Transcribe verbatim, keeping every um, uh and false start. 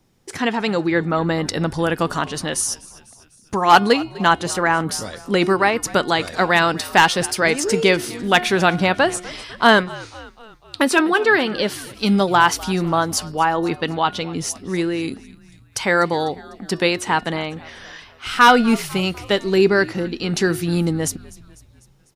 kind of having a weird moment in the political consciousness broadly, not just around right. labor rights, but like right. around fascists' rights to give lectures on campus. Um, and so I'm wondering if in the last few months, while we've been watching these really terrible debates happening, how you think that labor could intervene in this